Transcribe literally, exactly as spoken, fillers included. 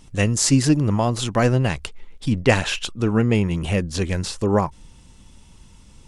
Then, seizing the monster by the neck, he dashed the remaining heads against the rock.